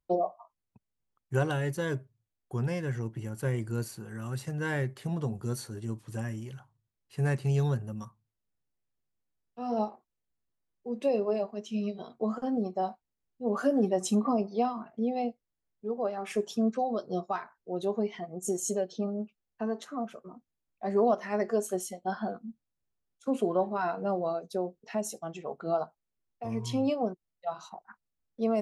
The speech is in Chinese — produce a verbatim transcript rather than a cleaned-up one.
原来在国内的时候比较在意歌词，然后现在听不懂歌词就不在意了。现在听英文的嘛。呃，我对我也会听英文，我和你的我和你的情况一样啊，因为如果要是听中文的话，我就会很仔细的听他在唱什么。啊，如果他的歌词写的很粗俗的话，那我就不太喜欢这首歌了。但是听哦，英文比较好啊，因为